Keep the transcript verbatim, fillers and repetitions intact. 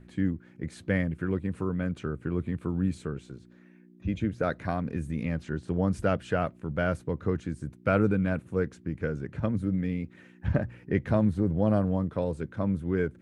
to expand, if you're looking for a mentor, if you're looking for resources, teach hoops dot com is the answer. It's the one-stop shop for basketball coaches. It's better than Netflix because it comes with me. It comes with one-on-one calls. It comes with